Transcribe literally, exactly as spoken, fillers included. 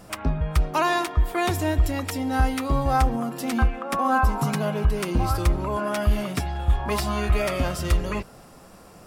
All of your friends they thinking now you are wanting. One thing all the day is to hold my hands. Make sure you get I say no.